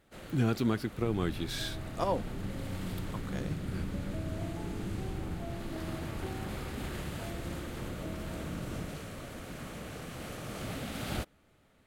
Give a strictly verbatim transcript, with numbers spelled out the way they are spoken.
Ja, toen maakte ik promootjes. Oh, oké. Okay.